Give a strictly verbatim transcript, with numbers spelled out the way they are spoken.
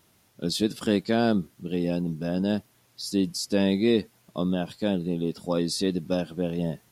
Ensuite fréquent, Brian Banner s'est distingué en marquant les trois essais de Berberian.